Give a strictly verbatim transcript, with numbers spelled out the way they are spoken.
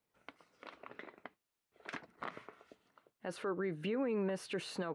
As for reviewing Mister Snow